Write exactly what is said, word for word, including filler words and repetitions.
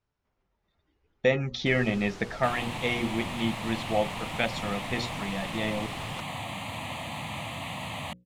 Ben Kiernan is the current A. Whitney Griswold Professor of History at Yale.